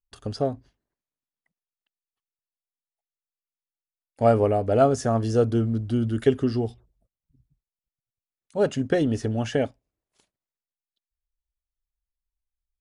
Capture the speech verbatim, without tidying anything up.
Un truc comme ça. Ouais, voilà. Bah là, c'est un visa de, de, de quelques jours. Ouais, tu le payes, mais c'est moins cher.